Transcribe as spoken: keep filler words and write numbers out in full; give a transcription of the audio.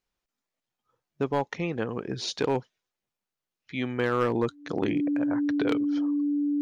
The volcano is still fumarolically active.